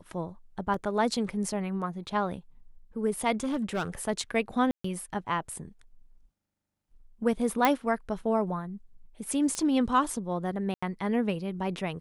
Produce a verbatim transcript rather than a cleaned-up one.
doubtful about the legend concerning Monticelli, who is said to have drunk such great quantities of absinthe. With his life work before one, it seems to me impossible that a man enervated by drink